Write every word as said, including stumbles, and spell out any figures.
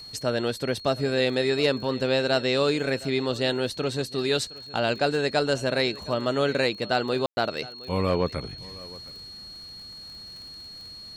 Esta de nuestro espacio de mediodía en Pontevedra de hoy recibimos ya en nuestros estudios al alcalde de Caldas de Rei, Juan Manuel Rey. ¿Qué tal? Muy boa tarde. Hola, boa tarde.